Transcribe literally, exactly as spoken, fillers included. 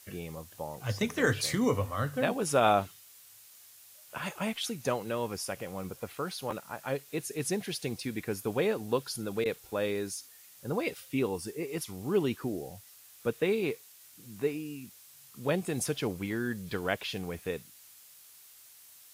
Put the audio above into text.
game of Bonk. I think there are two of them, aren't there? That was uh I, I actually don't know of a second one, but the first one, I, I it's it's interesting too because the way it looks and the way it plays and the way it feels, it, it's really cool. But they they went in such a weird direction with it